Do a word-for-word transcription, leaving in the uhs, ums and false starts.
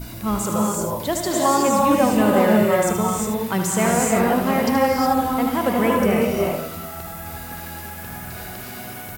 Possible. Just as long as you don't know they're impossible. I'm Sarah from Empire Telecom, and have a great day.